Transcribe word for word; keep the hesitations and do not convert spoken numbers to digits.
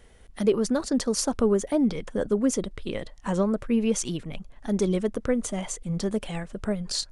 and it was not until supper was ended that the wizard appeared, as on the previous evening, and delivered the princess into the care of the prince.